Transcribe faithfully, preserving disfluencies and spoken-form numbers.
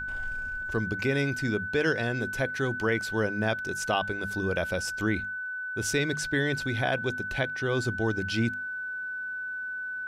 From beginning to the bitter end, the Tektro brakes were inept at stopping the Fluid F S three. The same experience we had with the Tektros aboard the G